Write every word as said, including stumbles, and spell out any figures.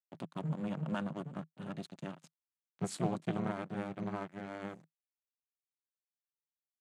att komma med mellanrum att det har diskuterats. Det slår till och med de här